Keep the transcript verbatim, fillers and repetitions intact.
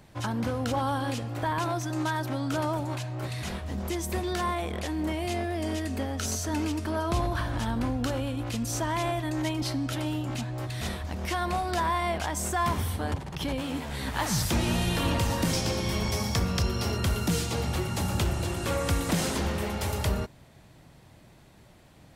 Underwater, thousand miles below, a distant light, an iridescent glow. I'm awake inside an ancient dream. I come alive, I suffocate, I scream.